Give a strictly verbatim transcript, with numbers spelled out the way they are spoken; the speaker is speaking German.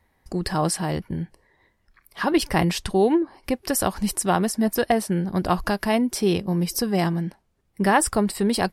gut haushalten. Habe ich keinen Strom, gibt es auch nichts Warmes mehr zu essen und auch gar keinen Tee, um mich zu wärmen. Gas kommt für mich